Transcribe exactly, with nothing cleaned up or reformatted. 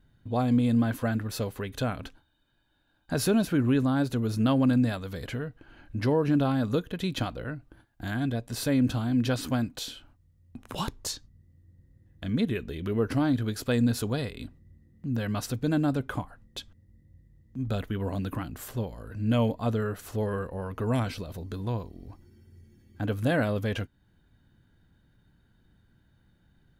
why me and my friend were so freaked out. As soon as we realized there was no one in the elevator, George and I looked at each other, and at the same time just went, "What?" Immediately we were trying to explain this away. There must have been another cart. But we were on the ground floor, no other floor or garage level below. And if their elevator